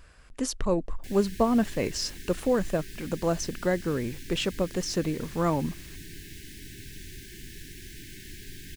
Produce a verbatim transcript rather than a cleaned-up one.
This pope was Boniface, the fourth after the Blessed Gregory, bishop of the city of Rome.